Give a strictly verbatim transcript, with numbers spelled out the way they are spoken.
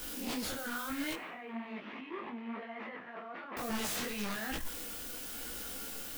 Il suo nome è Nicky, un inglese tradotto come streamer.